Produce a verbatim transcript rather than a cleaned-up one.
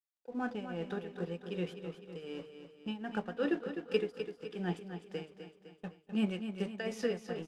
ここまで努力できる人って、ね、なんかやっぱ努力できる人できない人って、やっぱね、で絶対数やっぱり